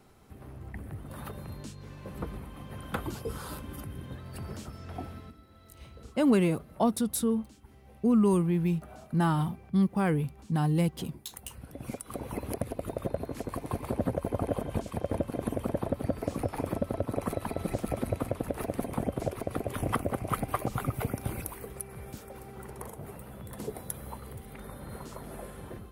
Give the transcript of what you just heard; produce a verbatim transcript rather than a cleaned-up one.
E nwere ọtụtụ ụlọ oriri na nkwari na Lekki.